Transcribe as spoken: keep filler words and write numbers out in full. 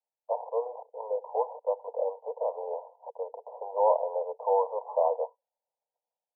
Was soll ich in der Großstadt mit einem Pkw? Stellte Xingor eine rhetorische Frage.